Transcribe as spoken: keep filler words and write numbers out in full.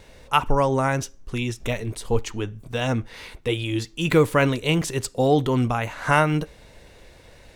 apparel lines, please get in touch with them. They use eco-friendly inks. It's all done by hand.